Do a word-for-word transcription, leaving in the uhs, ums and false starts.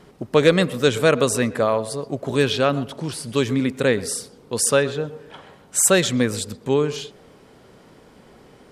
o pagamento das verbas em causa ocorrer já no decurso de dois mil e treze, ou seja, seis meses depois